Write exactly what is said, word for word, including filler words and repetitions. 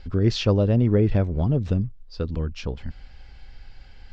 "Grace shall at any rate have one of them," said Lord Chiltern.